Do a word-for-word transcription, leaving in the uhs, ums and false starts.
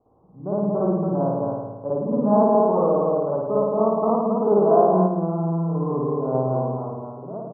Then something happened. Like you imagine, like some some some people are having